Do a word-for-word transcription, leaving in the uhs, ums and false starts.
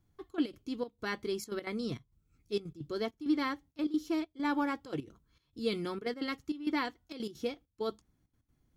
colectivo Patria y Soberanía. En tipo de actividad, elige laboratorio y en nombre de la actividad, elige podcast.